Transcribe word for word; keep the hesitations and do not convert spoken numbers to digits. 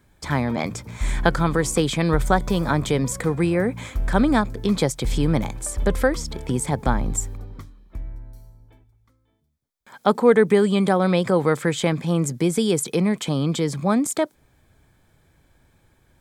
Retirement. A conversation reflecting on Jim's career coming up in just a few minutes. But first, these headlines. A quarter billion dollar makeover for Champaign's busiest interchange is one step